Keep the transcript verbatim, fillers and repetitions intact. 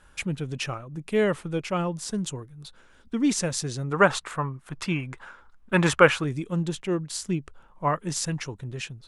of the child, the care for the child's sense organs, the recesses and the rest from fatigue, and especially the undisturbed sleep, are essential conditions.